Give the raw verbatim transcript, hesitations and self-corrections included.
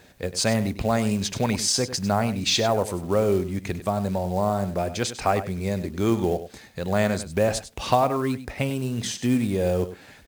at Sandy Plains, twenty-six ninety Shallowford Road. You can find them online by just typing into Google Atlanta's best pottery painting studio.